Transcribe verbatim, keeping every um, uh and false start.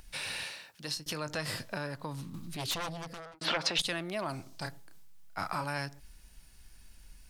v deseti letech jako většina menstruace ještě neměla, tak, ale